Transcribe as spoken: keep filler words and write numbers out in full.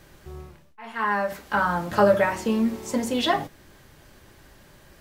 I have um, color grapheme synesthesia.